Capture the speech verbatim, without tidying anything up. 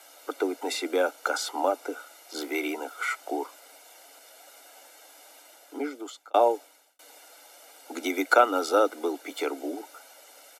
ртуть на себя косматых звериных шкур. Между скал, где века назад был Петербург,